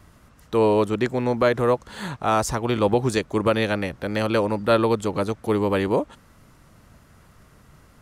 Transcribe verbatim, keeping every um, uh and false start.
তো যদি কোনোবাই ধৰক ছাগলী ল'ব খোজে কুৰবানীৰ কাৰণে তেনেহ'লে অনুপদাৰ লগত যোগাযোগ কৰিব পাৰিব